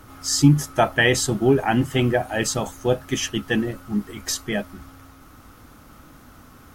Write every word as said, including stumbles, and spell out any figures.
sind dabei sowohl Anfänger als auch Fortgeschrittene und Experten.